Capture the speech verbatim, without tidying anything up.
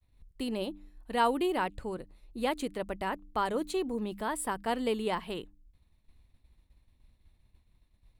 तिने 'राउडी राठोर' या चित्रपटात पारोची भूमिका साकारलेली आहे.